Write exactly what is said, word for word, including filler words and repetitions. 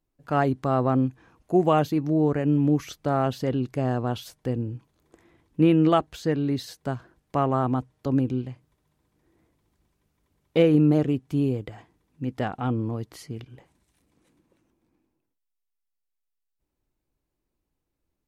kaipaavan kuvasi vuoren mustaa selkää vasten, niin lapsellista palaamattomille. Ei meri tiedä, mitä annoit sille.